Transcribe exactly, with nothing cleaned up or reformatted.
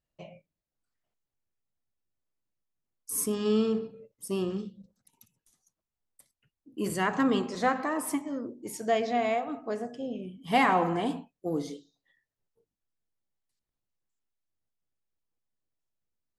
Sim, sim, exatamente. Já está sendo, isso daí já é uma coisa que real, né? Hoje.